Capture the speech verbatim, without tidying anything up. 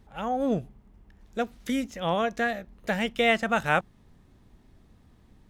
เอ้าแล้วพี่อ๋อจะจะให้แก้ใช่ป่ะครับ